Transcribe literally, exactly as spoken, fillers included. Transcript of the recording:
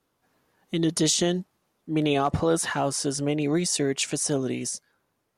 In addition, Minneapolis houses many research facilities.